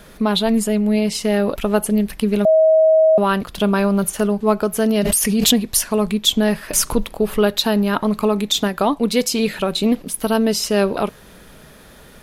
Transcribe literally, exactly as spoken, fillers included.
marzeń zajmuję się prowadzeniem takich wielu działań, które mają na celu łagodzenie psychicznych i psychologicznych skutków leczenia onkologicznego u dzieci i ich rodzin. Staramy się